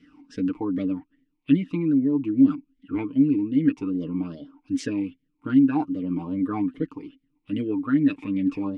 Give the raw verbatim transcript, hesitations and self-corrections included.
said the poor brother. Anything in the world you want, you have only to name it to the little mill, and say, grind that, little mill, and grind quickly, and it will grind that thing until